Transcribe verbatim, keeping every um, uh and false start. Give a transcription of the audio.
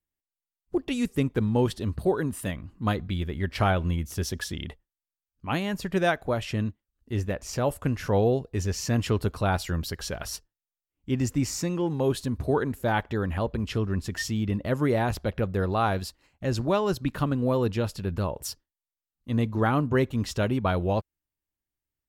What do you think the most important thing might be that your child needs to succeed? My answer to that question is that self-control is essential to classroom success. It is the single most important factor in helping children succeed in every aspect of their lives, as well as becoming well-adjusted adults. In a groundbreaking study by Walter